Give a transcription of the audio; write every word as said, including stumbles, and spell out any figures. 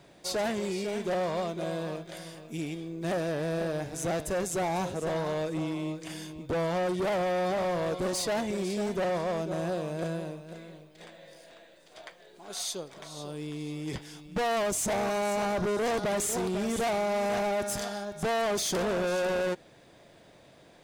شهیدانه این نهضت زهرایی با یاد شهیدانه با صبر و بصیرت با شکر